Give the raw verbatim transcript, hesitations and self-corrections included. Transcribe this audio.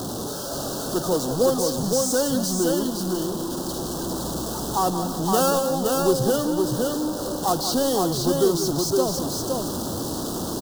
Because once because he once saves me, saves me I'm, I'm now, now with him, with him I change, but there's some stuff.